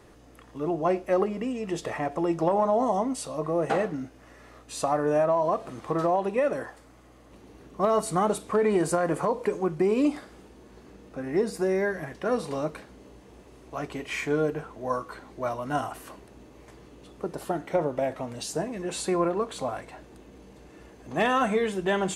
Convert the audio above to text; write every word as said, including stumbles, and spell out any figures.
little white L E D just happily glowing along, so I'll go ahead and solder that all up and put it all together. Well, it's not as pretty as I'd have hoped it would be, but it is there, and it does look like it should work well enough. So put the front cover back on this thing and just see what it looks like. And now here's the demonstration.